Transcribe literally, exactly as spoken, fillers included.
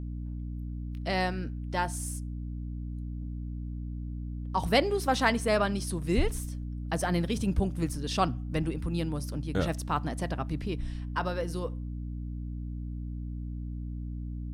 ähm, dass auch wenn du es wahrscheinlich selber nicht so willst, also an den richtigen Punkt willst du das schon, wenn du imponieren musst und hier ja. Geschäftspartner et cetera pp. Aber so